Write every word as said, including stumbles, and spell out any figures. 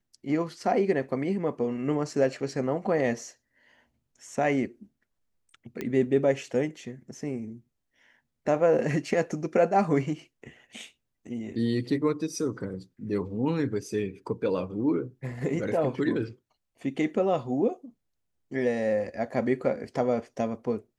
E eu saí, né, com a minha irmã, pô, numa cidade que você não conhece. Saí e beber bastante, assim, tava, tinha tudo pra dar ruim. E, E o que aconteceu, cara? Deu ruim? Você ficou pela rua? Agora eu então, fiquei tipo, curioso. fiquei pela rua, é, acabei com a, tava, tava, pô,